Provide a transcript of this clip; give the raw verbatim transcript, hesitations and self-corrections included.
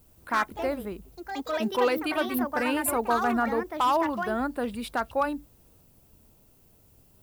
Cap T V. Em coletiva de imprensa, o governador Paulo Dantas destacou a